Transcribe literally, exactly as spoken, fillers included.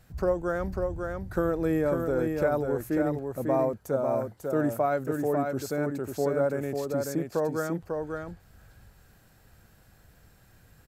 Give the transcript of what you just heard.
program program currently of currently the cattle, of the we're, feeding, cattle we're feeding about, uh, about uh, thirty-five to forty percent are for that N H T C program. program.